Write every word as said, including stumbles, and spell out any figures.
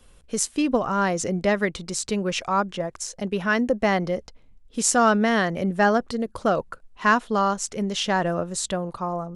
His feeble eyes endeavored to distinguish objects, and behind the bandit he saw a man enveloped in a cloak, half lost in the shadow of a stone column.